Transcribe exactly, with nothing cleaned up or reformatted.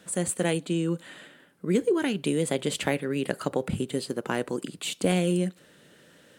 process that I do. Really what I do is I just try to read a couple pages of the Bible each day.